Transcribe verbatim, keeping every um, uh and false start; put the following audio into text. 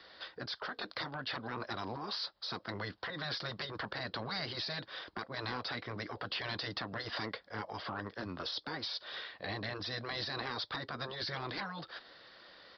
Its cricket coverage had run at a loss, something we've previously been prepared to wear, he said, but we're now taking the opportunity to rethink our offering in the space. And N Z Me's in-house paper, the New Zealand Herald,